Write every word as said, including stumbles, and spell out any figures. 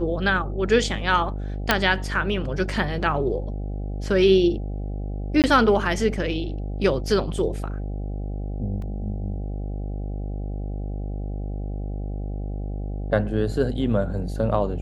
多，那我就想要大家擦面膜就看得到我，所以预算多还是可以有这种做法。感觉是一门很深奥的